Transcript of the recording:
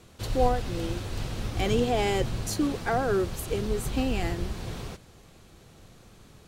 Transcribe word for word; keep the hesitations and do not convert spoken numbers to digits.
toward me, and he had two herbs in his hand.